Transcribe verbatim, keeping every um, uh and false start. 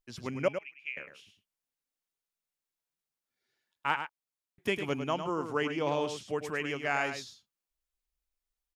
is when nobody cares. I think of a number of radio hosts, sports radio guys,